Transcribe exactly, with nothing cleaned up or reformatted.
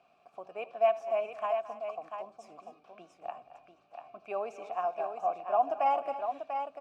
von der Wettbewerbsfähigkeit vom Kanton Zürich beiträgt. Und bei uns ist auch der Harry Brandenberger,